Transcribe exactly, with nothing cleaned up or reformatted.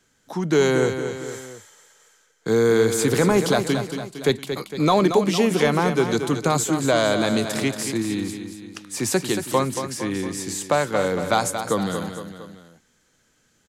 Coup de... Euh, c'est vraiment éclaté. Fait que, non, on n'est pas obligé vraiment de, de tout le temps suivre la, la métrique. C'est, c'est ça qui est le fun, c'est que c'est, c'est super euh, vaste comme... Euh,